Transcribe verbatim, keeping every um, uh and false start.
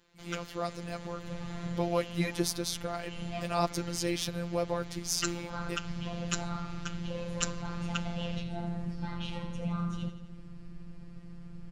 you know, throughout the network. But what you just described in optimization and WebRTC, it,